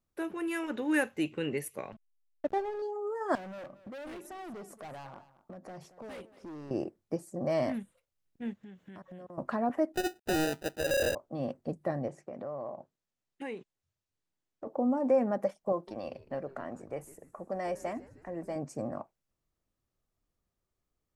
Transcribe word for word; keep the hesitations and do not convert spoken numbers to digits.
パタゴニアはどうやって行くんですか？パタゴニアはあのベルサイユですからまた飛行機ですね。うんうんうんうん、あのカラフェテっていうところに行ったんですけど、はい、そこまでまた飛行機に乗る感じです。国内線、アルゼンチンの。